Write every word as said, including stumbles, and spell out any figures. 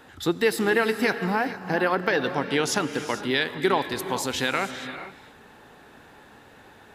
Så det som er realiteten her, her er Arbeiderpartiet og Senterpartiet gratispassasjerer